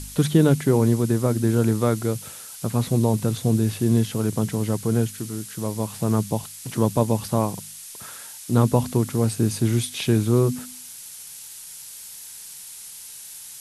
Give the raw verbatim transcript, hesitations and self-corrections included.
Tout ce qui est nature, au niveau des vagues, déjà les vagues, euh, la façon dont elles sont dessinées sur les peintures japonaises, tu, peux- tu vas voir ça n'importe, tu vas pas voir ça n'importe où, tu vois, c'est c'est juste chez eux.